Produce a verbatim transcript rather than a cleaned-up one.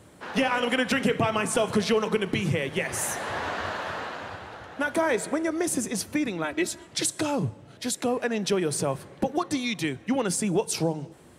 Yeah, and I'm gonna drink it by myself because you're not gonna be here, yes. Now, guys, when your missus is feeling like this, just go. Just go and enjoy yourself. But what do you do? You wanna see what's wrong.